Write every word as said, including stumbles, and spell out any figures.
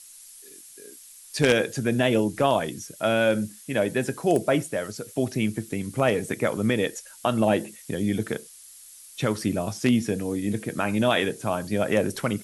to to the nail guys. Um, you know, there's a core base there of fourteen, fifteen players that get all the minutes. Unlike, you know, you look at Chelsea last season, or you look at Man United at times, you're like, yeah, there's twenty